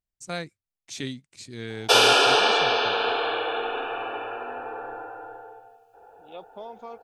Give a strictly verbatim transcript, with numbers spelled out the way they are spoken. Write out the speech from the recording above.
Mesela şey e, Ya puan farkı